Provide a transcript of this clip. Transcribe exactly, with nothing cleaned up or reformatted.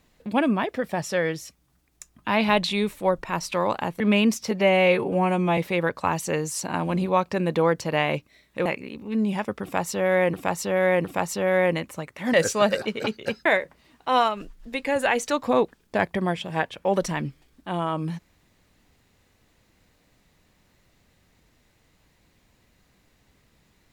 one of my professors, I had you for pastoral ethics. Remains today one of my favorite classes. Uh, when he walked in the door today, it, like, when you have a professor and professor and professor, and it's like, there it is. um, because I still quote Doctor Marshall Hatch all the time. Um,